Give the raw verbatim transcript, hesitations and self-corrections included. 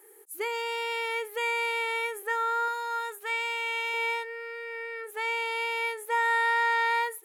زي زي زو زين زي زاز